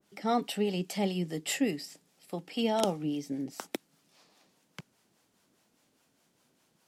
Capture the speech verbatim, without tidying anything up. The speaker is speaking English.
Can't really tell you the truth for P R reasons.